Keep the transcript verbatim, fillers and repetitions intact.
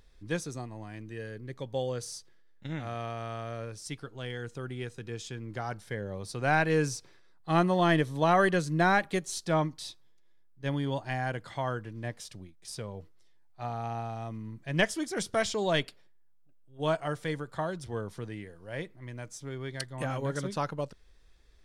This is on the line. The Nicol Bolas mm. uh, Secret Lair thirtieth edition God Pharaoh. So that is on the line. If Lowry does not get stumped, then we will add a card next week. So, um, and next week's our special, like, what our favorite cards were for the year, right? I mean, that's what we got going yeah, on. Yeah, we're going to talk about the